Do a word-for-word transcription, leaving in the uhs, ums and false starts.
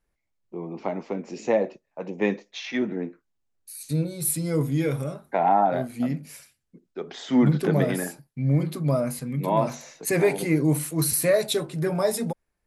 do, do Final Fantasy sete, Advent Children. Sim, sim, eu vi, aham. Eu Cara, vi. absurdo Muito também, né? massa. Muito massa, muito massa. Nossa, Você vê cara. que o, o sete é o que deu mais ibope